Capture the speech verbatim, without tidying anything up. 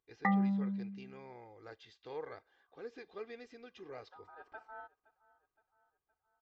ese chorizo argentino, la chistorra. ¿Cuál es el- cuál viene siendo el churrasco?